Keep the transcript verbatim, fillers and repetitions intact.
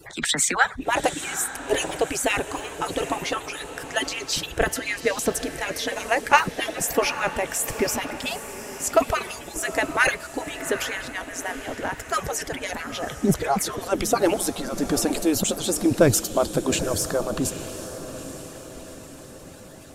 I przesyła? Marta jest dramatopisarką, autorką książek dla dzieci, pracuje w Białostockim Teatrze Laleka. Stworzyła tekst piosenki. Skomponował muzykę Marek Kubik, zaprzyjaźniony z nami od lat, kompozytor i aranżer. Inspiracją do napisania muzyki za tej piosenki to jest przede wszystkim tekst Marta Gośniowska napisał.